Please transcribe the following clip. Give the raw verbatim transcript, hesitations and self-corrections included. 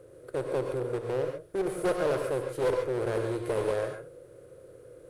Quand on tourne rond, une fois à la frontière pour rallier Gaïa,